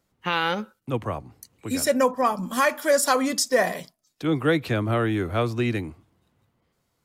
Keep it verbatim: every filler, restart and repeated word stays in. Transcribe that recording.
Huh? No problem. We he said it. No problem. Hi, Chris. How are you today? Doing great, Kim. How are you? How's leading?